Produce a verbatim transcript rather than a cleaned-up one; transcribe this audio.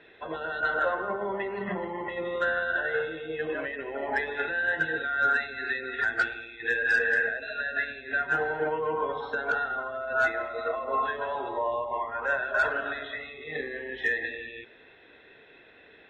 وما نقموا منهم إلا أن يؤمنوا بالله العزيز الحميد الذي له ملك السماوات والأرض والله على كل شيء شهيد.